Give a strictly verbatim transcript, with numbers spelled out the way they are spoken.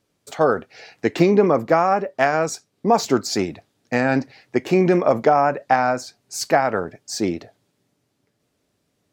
heard. The kingdom of God as mustard seed and the kingdom of God as scattered seed.